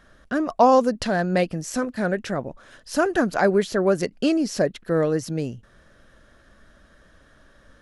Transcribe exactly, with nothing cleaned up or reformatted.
I'm all the time making some kind of trouble. Sometimes I wish there wasn't any such girl as me.